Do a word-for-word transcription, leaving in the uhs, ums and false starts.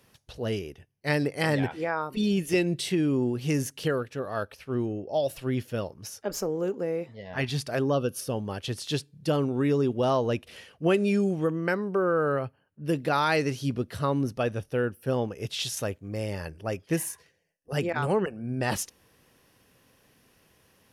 played and and yeah. Yeah. feeds into his character arc through all three films. Absolutely. Yeah. I just I love it so much. It's just done really well. Like when you remember the guy that he becomes by the third film, it's just like, man, like this, like yeah. Norman messed